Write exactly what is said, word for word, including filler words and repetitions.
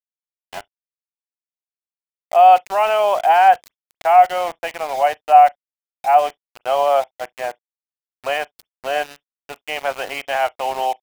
Uh, Toronto at Chicago, taking on the White Sox. Alex Manoah against Lance Lynn. This game has an eight and a half total.